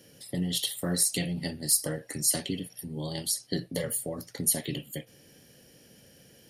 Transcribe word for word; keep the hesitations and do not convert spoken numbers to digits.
finished first, giving him his third consecutive and Williams their fourth consecutive victory.